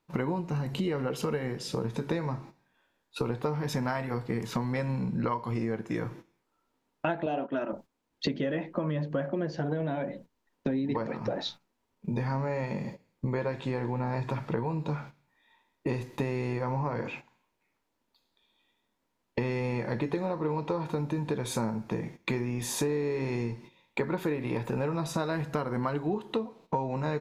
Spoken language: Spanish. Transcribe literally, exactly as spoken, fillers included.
preguntas aquí, hablar sobre, sobre este tema, sobre estos escenarios que son bien locos y divertidos. Ah, claro, claro. Si quieres, comien- puedes comenzar de una vez. Estoy dispuesto Bueno, a eso. déjame ver aquí alguna de estas preguntas. Este, vamos a ver. Eh, aquí tengo una pregunta bastante interesante que dice, ¿qué preferirías, tener una sala de estar de mal gusto o una de